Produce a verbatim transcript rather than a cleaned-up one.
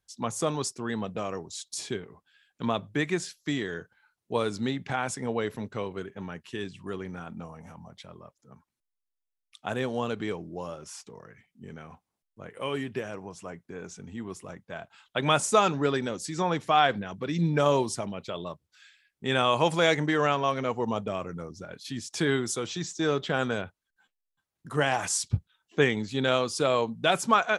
my son was three, my daughter was two. And my biggest fear was me passing away from COVID and my kids really not knowing how much I loved them. I didn't want to be a was story, you know, like, oh, your dad was like this and he was like that. Like my son really knows. He's only five now, but he knows how much I love him. You know, hopefully I can be around long enough where my daughter knows that. She's two, so she's still trying to grasp things, you know. So that's my,